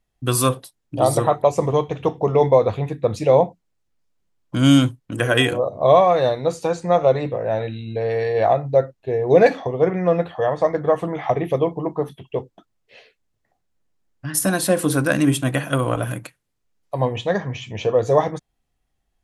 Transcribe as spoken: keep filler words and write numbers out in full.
بالظبط يعني عندك بالظبط. حتى اصلا بتوع التيك توك كلهم بقوا داخلين في التمثيل اهو. امم دي و- حقيقة. اه يعني الناس تحس انها غريبه، يعني اللي عندك ونجحوا، الغريب انه نجحوا. يعني مثلا عندك بتوع فيلم الحريفه دول كلهم كانوا في التيك توك. بس انا شايفه صدقني مش نجاح قوي ولا حاجة. اما مش ناجح، مش مش هيبقى زي واحد